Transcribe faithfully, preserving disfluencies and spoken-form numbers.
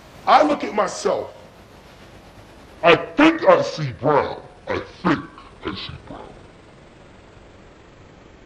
I look at myself. I think I see brown. I think I see brown.